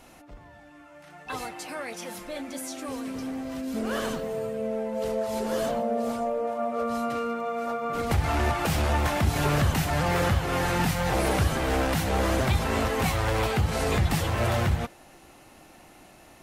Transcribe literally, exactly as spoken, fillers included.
Our turret has been destroyed.